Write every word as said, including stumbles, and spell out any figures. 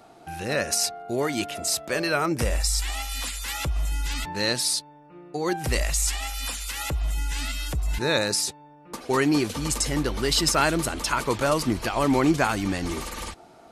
This, or you can spend it on this. This, or this. This, or any of these ten delicious items on Taco Bell's new Dollar Morning Value Menu.